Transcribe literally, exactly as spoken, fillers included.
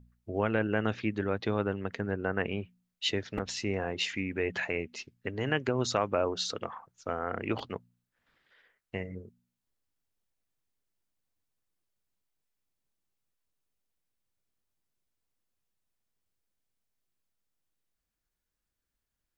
ولا اللي انا فيه دلوقتي هو ده المكان اللي انا ايه شايف نفسي عايش فيه بقية حياتي، لان هنا الجو صعب اوي الصراحة فيخنق يعني.